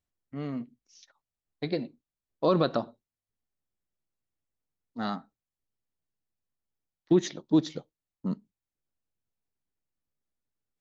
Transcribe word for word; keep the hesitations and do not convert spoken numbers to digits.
हम्म। ठीक है नहीं। और बताओ। हाँ, पूछ लो पूछ लो। हम्म।